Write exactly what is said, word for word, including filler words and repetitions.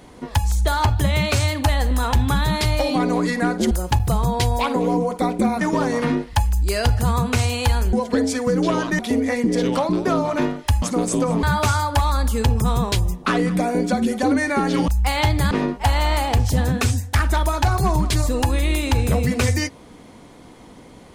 Stop playing with my mind. Oh, I know in a the phone. I know what I thought. The wine. You call me and when she will want the king angel come down. It's not stone. Now I want you home. I tell Jackie, girl, me now you. And I'm action. At a bag of mood. Sweet. Don't be